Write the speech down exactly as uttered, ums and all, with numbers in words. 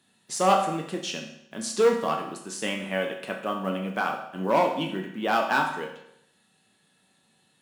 He saw it from the kitchen, and still thought it was the same hare that kept on running about, and were all eager to be out after it.